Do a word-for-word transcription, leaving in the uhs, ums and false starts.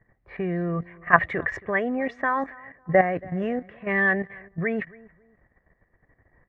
to have to explain yourself, that you can re